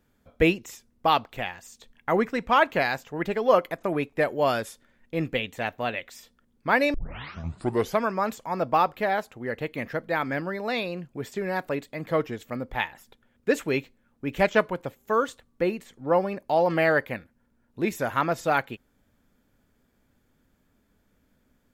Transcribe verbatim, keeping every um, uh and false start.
Bates Bobcast, our weekly podcast where we take a look at the week that was in Bates Athletics. My name for the summer months on the Bobcast, we are taking a trip down memory lane with student athletes and coaches from the past. This week, we catch up with the first Bates rowing All-American, Lisa Hamasaki.